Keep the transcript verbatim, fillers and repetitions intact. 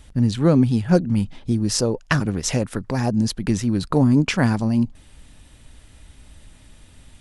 In his room he hugged me. He was so out of his head for gladness because he was going traveling.